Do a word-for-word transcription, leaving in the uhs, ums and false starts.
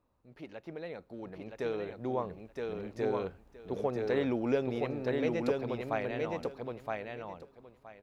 มึงผิดแล้วที่ไม่เล่นกับกูเนี่ยมึงเจอด้วงมึงเจอเจอทุกคนจะได้รู้เรื่องนี้จะได้รู้เรื่องบนไฟแน่นอนไม่ได้จบแค่บนไฟแน่นอน